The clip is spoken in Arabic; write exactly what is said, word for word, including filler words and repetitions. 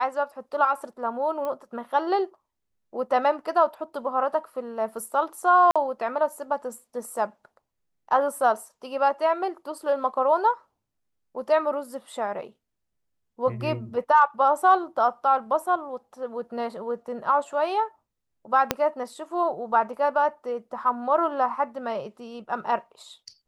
عايزه بقى تحط له عصره ليمون ونقطه مخلل وتمام كده، وتحط بهاراتك في ال- في الصلصه وتعملها تسيبها تس- تتسبك. ادي الصلصه. تيجي بقى تعمل تسلق المكرونه وتعمل رز بشعريه، وتجيب مم. بتاع بصل، تقطع البصل وت... وتنش... وتنقعه شويه، وبعد كده تنشفه، وبعد كده بقى ت- تحمره لحد ما يت- يبقى مقرقش.